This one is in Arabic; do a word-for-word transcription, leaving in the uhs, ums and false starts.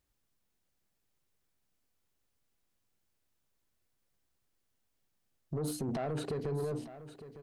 بص انت عارف كده كده إن انا